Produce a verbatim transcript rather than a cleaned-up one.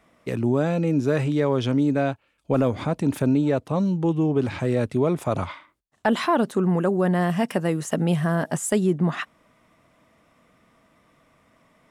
ألوان زاهية وجميلة ولوحات فنية تنبض بالحياة والفرح. الحارة الملونة هكذا يسميها السيد محمد